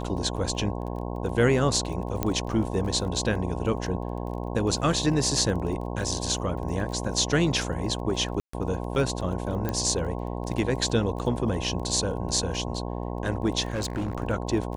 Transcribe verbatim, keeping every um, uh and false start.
to this question, the very asking of which proved their misunderstanding of the doctrine, there was uttered in this assembly, as is described in the Acts, that strange phrase which was for the first time found necessary to give external confirmation to certain assertions, and which has been productive